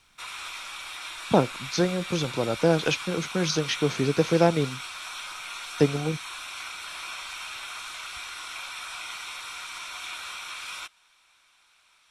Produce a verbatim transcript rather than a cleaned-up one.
Pá, desenho, por exemplo, olha, até as- as prime- os primeiros desenhos que eu fiz até foi de anime. Tenho muito.